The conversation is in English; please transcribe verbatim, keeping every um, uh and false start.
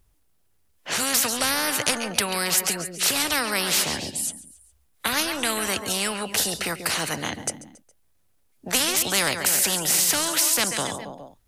whose love endures through generations, I know that you will keep your covenant. These lyrics seem so simple,